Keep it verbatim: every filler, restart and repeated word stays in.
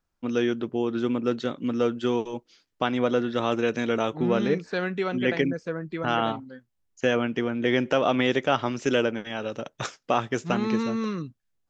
मतलब युद्धपोत जो मतलब ज, मतलब जो पानी वाला जो जहाज रहते हैं लड़ाकू वाले। हम्म सेवेंटी वन के टाइम लेकिन में, सेवेंटी वन के हाँ, टाइम में। सेवेंटी वन, लेकिन तब अमेरिका हमसे लड़ने आ रहा था पाकिस्तान के साथ। हम्म